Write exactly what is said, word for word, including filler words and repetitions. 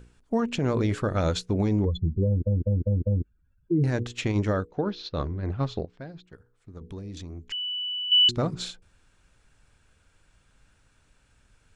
Fortunately for us, the wind wasn't blowing. We had to change our course some and hustle faster for the blazing us.